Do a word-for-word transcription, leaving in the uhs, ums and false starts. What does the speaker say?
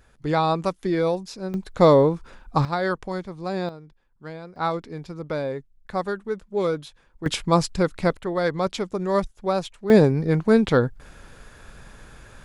Beyond the fields and cove, a higher point of land ran out into the bay, covered with woods which must have kept away much of the northwest wind in winter.